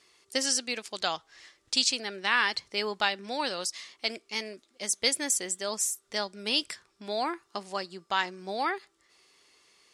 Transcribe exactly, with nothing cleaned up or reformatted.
This is a beautiful doll. Teaching them that, they will buy more of those. And and as businesses, they'll they'll make more of what you buy more.